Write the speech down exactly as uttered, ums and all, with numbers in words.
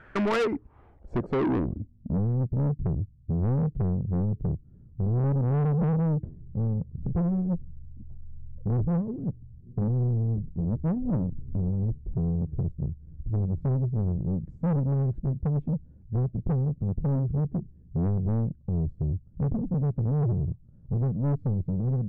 same way. six oh one, nine three two, nine two zero two. Uh, surprise. Where's my outlet? It's a lifetime customer. Because the service exceeded my expectation, got the product and praise with it, and they also. And plus I got the know-how. I got resources. I got